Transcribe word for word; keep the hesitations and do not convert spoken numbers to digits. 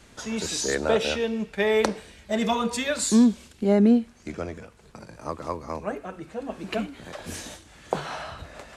Suspicion, pain. Any volunteers? Mm, yeah, me. You're going to go. I'll go, I'll go. Right, up you come, up you come. Okay.